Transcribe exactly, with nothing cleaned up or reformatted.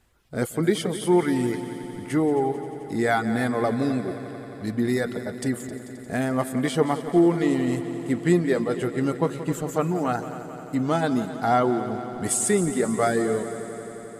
E, fundisho zuri juu ya neno la Mungu, Biblia takatifu. E, mafundisho makuu ni kipindi ambacho kimekuwa kikifafanua imani au misingi ambayo